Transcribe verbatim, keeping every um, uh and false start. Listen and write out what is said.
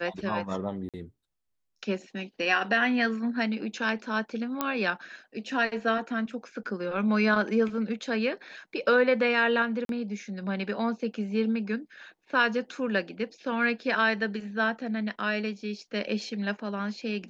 Evet, evet. Onlardan biriyim. Kesinlikle. Ya ben yazın hani üç ay tatilim var ya, üç ay zaten çok sıkılıyorum. O ya- yazın üç ayı bir öyle değerlendirmeyi düşündüm. Hani bir on sekiz yirmi gün sadece turla gidip sonraki ayda biz zaten hani ailece işte eşimle falan şeye gidiyoruz.